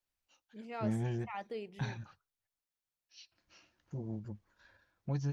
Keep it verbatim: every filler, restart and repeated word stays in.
你是要线嗯，下对峙吗？不不不，我只